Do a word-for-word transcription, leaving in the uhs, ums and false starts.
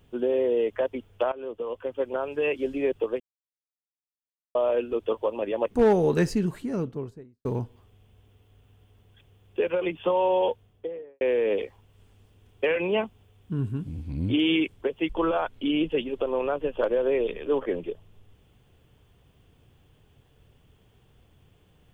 de Capital, el doctor Oscar Fernández, y el director, el doctor Juan María Martínez. ¿Qué tipo de cirugía, doctor, se hizo? Se realizó eh, hernia uh-huh. y vesícula, y se hizo también una cesárea de, de urgencia.